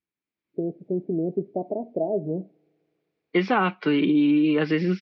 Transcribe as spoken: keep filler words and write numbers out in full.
tem esse sentimento de estar para trás, né? Exato, e às vezes